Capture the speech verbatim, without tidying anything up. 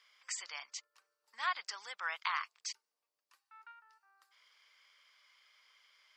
accident, not a deliberate act.